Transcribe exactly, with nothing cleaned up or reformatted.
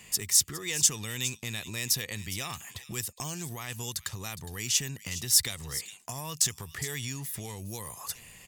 Experiential learning in Atlanta and beyond with unrivaled collaboration and discovery, all to prepare you for a world